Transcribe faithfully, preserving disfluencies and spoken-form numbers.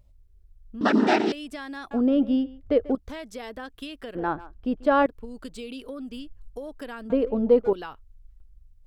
मंदर लेई जाना उ'नेंगी ते उत्थै जैदा केह् करना कि झाड़ फूक जेह्ड़ी होंदी ओह् करांदे उं'दे कोला